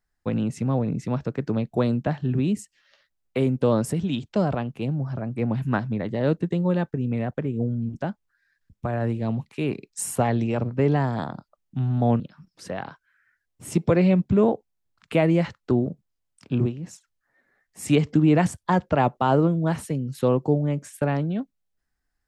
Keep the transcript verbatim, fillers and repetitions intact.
Buenísimo, buenísimo esto que tú me cuentas, Luis. Entonces, listo, arranquemos, arranquemos. Es más, mira, ya yo te tengo la primera pregunta para, digamos que, salir de la monia. O sea, si por ejemplo, ¿qué harías tú, Luis, si estuvieras atrapado en un ascensor con un extraño